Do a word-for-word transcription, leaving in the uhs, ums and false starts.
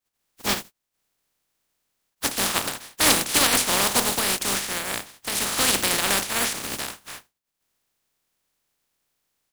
嗯，那挺好的。那你踢完球了，会不会就是再去喝一杯聊聊天什么的？